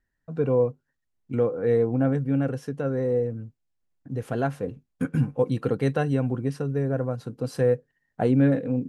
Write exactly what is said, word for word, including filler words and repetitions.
pero lo- eh, una vez vi una receta de, de falafel o- y croquetas y hamburguesas de garbanzo. Entonces ahí me, un-